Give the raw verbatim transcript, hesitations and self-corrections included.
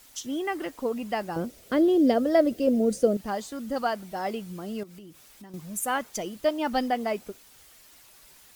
ಶ್ರೀನಗರಕ್ಕೆ ಹೋಗಿದ್ದಾಗ ಅಲ್ಲಿ ಲವಲವಿಕೆ ಮೂಡ್ಸೋಂಥ ಶುದ್ಧವಾದ ಗಾಳಿಗ್ ಮೈಯೊಡ್ಡಿ ನಂಗ್ ಹೊಸ ಚೈತನ್ಯ ಬಂದಂಗಾಯ್ತು.